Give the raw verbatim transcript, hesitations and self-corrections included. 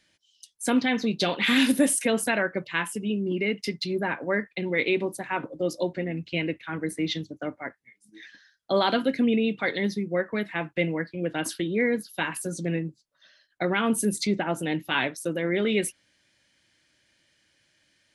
sometimes we don't have the skill set or capacity needed to do that work, and we're able to have those open and candid conversations with our partners. A lot of the community partners we work with have been working with us for years. FAST has been in, around since two thousand five, so there really is